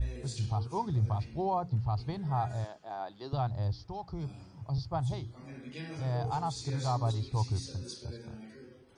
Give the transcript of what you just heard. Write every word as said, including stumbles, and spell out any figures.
Hvis din fars onkel, din fars bror, din fars ven har, er, er lederen af Storkøb, og så spørger han, hey, uh, Anders, skal du ikke arbejde i Storkøb?